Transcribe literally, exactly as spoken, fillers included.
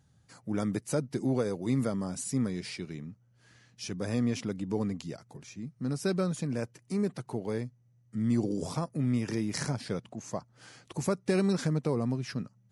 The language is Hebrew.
אולם בצד תיאור האירועים והמעשים הישירים, שבהם יש לגיבור נגיעה כלשהי, מנסה ברנשטיין להתאים את הקורא מרוחה ומריחה של התקופה, תקופת טרם מלחמת העולם הראשונה.